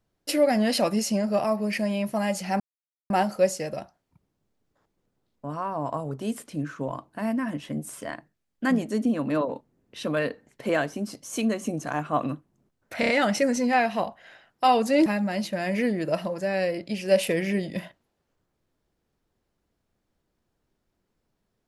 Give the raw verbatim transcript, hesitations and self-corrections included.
其实我感觉小提琴和二胡声音放在一起还蛮和谐的。哇哦哦，我第一次听说，哎，那很神奇哎。那你最近有没有什么培养兴趣新的兴趣爱好呢？培养新的兴趣爱好啊，我最近还蛮喜欢日语的，我在一直在学日语。